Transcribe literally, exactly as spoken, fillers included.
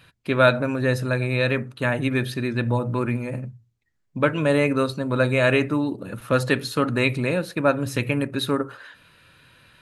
कि बाद में मुझे ऐसा लगा कि अरे क्या ही वेब सीरीज है, बहुत बोरिंग है। बट मेरे एक दोस्त ने बोला कि अरे तू फर्स्ट एपिसोड देख ले, उसके बाद में सेकंड एपिसोड